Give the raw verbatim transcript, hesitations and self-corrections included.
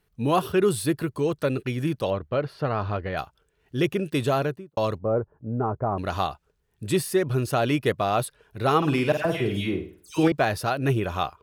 مؤخر الذکر کو تنقیدی طور پر سراہا گیا لیکن تجارتی طور پر ناکام رہا، جس سے بھنسالی کے پاس رام لیلا کے لیے کوئی پیسہ نہیں رہا۔